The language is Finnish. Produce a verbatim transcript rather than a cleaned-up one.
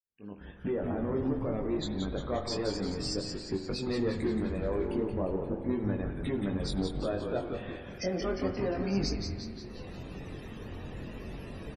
Vielä hän oli mukana viisikymmentäkaksi Helsingissä, hyppäsi neljäkymmentä ja oli kilpailussa kymmenen, kymmenes, mutta että en oikein tiedä mihin.